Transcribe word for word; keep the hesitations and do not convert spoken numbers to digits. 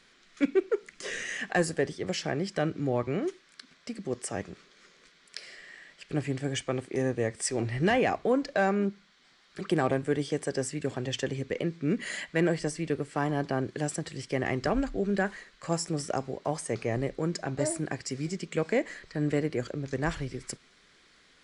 Also werde ich ihr wahrscheinlich dann morgen die Geburt zeigen. Ich bin auf jeden Fall gespannt auf ihre Reaktion. Naja, und ähm, genau, dann würde ich jetzt das Video auch an der Stelle hier beenden. Wenn euch das Video gefallen hat, dann lasst natürlich gerne einen Daumen nach oben da. Kostenloses Abo auch sehr gerne. Und am besten aktiviert ihr die Glocke, dann werdet ihr auch immer benachrichtigt,